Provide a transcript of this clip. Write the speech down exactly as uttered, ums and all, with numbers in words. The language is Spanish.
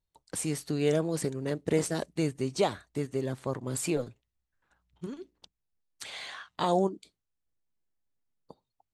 si estuviéramos en una empresa desde ya, desde la formación. ¿M? Aún,